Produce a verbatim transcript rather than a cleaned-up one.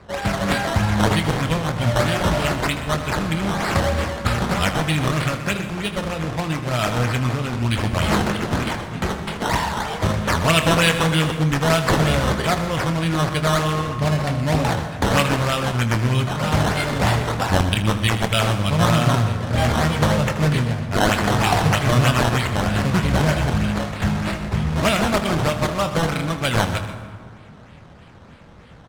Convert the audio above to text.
Así como todos los compañeros durante cincuenta minutos, la continuidad tertulia radiofónica de les emisores municipals. Bona tarda a tots els convidats. Carlos Molina, què tal? Bona tarda, molt. Jordi Morales, benvingut. Enric Martí, què tal? Bona tarda. Bueno, anem a començar a parlar per no callar.